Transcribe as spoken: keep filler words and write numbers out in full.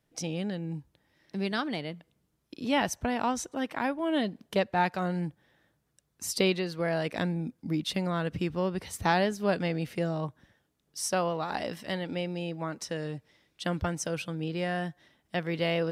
and and be nominated. Yes, but I also like I want to get back on stages where like I'm reaching a lot of people, because that is what made me feel so alive, and it made me want to jump on social media every day